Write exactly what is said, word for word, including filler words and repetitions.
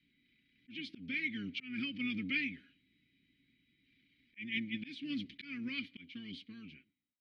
You're just a beggar trying to help another beggar. And, and this one's kind of rough by Charles Spurgeon.